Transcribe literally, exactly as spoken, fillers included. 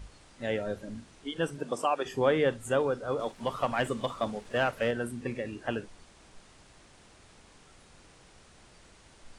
ايوه يا فندم. في ناس بتبقى صعبه شويه تزود او او تضخم، عايزه تضخم وبتاع، فهي لازم تلجأ للحاله دي.